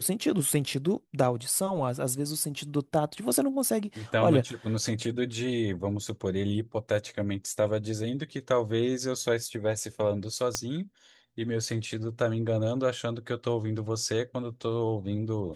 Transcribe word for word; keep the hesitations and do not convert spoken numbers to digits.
sentido, o sentido da audição, às, às vezes o sentido do tato, de você não consegue. Então, no, Olha, tipo, no sentido de, vamos supor, ele hipoteticamente estava dizendo que talvez eu só estivesse falando sozinho e meu sentido está me enganando, achando que eu estou ouvindo você quando estou ouvindo